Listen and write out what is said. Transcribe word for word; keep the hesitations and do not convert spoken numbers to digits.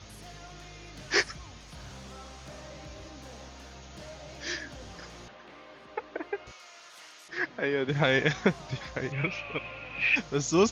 ايوه دي حقيقة دي حقيقة. بس بص